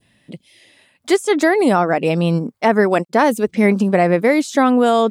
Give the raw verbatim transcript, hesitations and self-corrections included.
Just a journey already. I mean, everyone does with parenting, but I have a very strong-willed